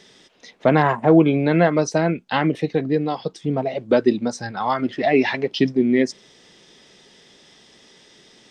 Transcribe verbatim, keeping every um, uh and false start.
فانا هحاول ان انا مثلا اعمل فكره جديده ان انا احط فيه ملاعب بدل مثلا، او اعمل فيه اي حاجه تشد الناس.